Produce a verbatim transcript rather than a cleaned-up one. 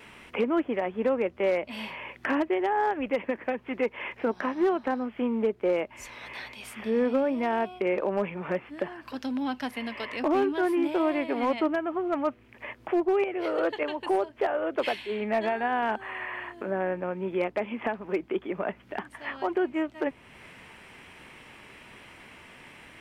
手のひら広げて、えー、風だみたいな感じでその風を楽しんでて、そうなんですね、すごいなって思いました、うん、子供は風のことよく言いますね。本当にそうです。もう大人の方がもう凍えるってもう凍っちゃうとかって言いながらあの賑やかに散歩行ってきました。本当じゅっぷん